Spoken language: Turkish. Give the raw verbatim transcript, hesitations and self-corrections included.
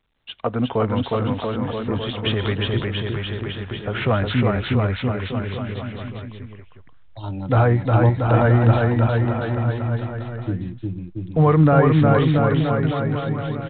adını koymamış, koymamış, koymamış, koymamış, hiçbir şey belirtiyor. Şu an için, şu an için, şu an için, şu an için. Daha iyi, daha iyi, daha iyi, daha iyi, daha iyi, daha iyi. Umarım daha iyi, daha iyi, daha iyi.